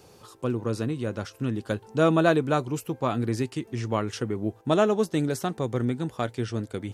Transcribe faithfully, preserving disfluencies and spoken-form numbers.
خپل ورځنی یاداشتونه لیکل. د ملالۍ بلاګ وروسته په انګریزي کې ژباړل شوی وو. ملاله اوس د انګلستان په برمنګم ښار کې ژوند کوي.